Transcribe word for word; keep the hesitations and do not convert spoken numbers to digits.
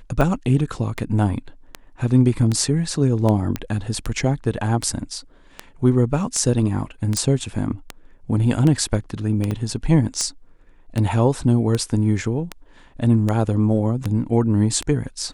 About eight o'clock at night, having become seriously alarmed at his protracted absence, we were about setting out in search of him, when he unexpectedly made his appearance, in health no worse than usual, and in rather more than ordinary spirits.